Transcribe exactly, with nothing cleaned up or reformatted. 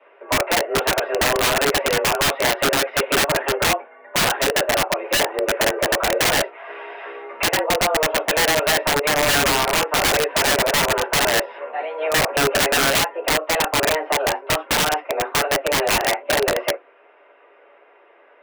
porque no se ha presentado una orden que, sin embargo, se ha sido exigida, por ejemplo, por agentes de la policía en diferentes localidades. ¿Qué te han contado los hosteleros de San Diego de la Barbanza? David Ferrero, ¿qué tal? Buenas tardes. Íñigo, entre novedad y cautela podrían ser las dos palabras que mejor definen la reacción del sector.